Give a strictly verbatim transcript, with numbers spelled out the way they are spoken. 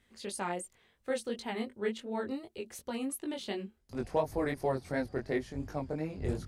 exercise. First Lieutenant Rich Wharton explains the mission. The twelve forty-fourth Transportation Company is